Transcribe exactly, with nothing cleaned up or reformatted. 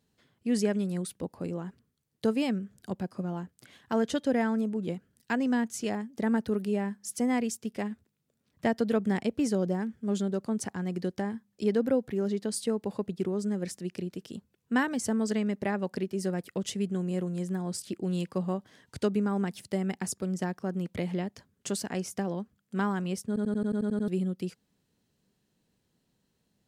ju zjavne neuspokojila. To viem, opakovala. Ale čo to reálne bude? Animácia, dramaturgia, scenaristika? Táto drobná epizóda, možno dokonca anekdota, je dobrou príležitosťou pochopiť rôzne vrstvy kritiky. Máme samozrejme právo kritizovať očividnú mieru neznalosti u niekoho, kto by mal mať v téme aspoň základný prehľad, čo sa aj stalo, malá miestnosť vyhnutých